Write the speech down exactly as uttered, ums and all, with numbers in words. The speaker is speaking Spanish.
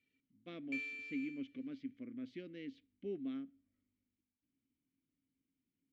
Vamos, seguimos con más informaciones. Puma